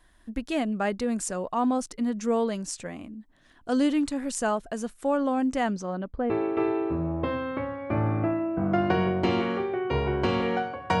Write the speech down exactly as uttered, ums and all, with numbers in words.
begin by doing so almost in a drolling strain, alluding to herself as a forlorn damsel in a play.